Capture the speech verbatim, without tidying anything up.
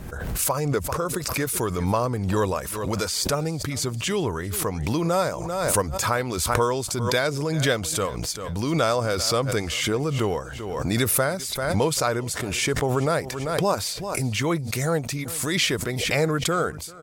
Find the perfect gift for the mom in your life with a stunning piece of jewelry from Blue Nile. From timeless pearls to dazzling gemstones, Blue Nile has something she'll adore. Need it fast? Most items can ship overnight. Plus, enjoy guaranteed free shipping and returns.